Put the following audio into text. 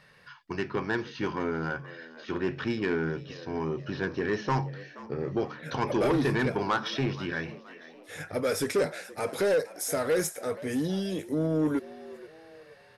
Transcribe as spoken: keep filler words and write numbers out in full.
on est quand même sur, euh, sur des prix euh, qui sont euh, plus intéressants. Euh, bon, trente euros, ah bah oui, c'est même bon marché, je dirais. Ah bah c'est clair. Après, ça reste un pays où le